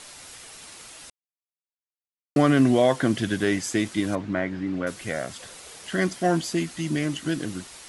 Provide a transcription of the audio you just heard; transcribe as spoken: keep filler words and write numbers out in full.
Everyone, and welcome to today's Safety and Health Magazine webcast. Transform safety management and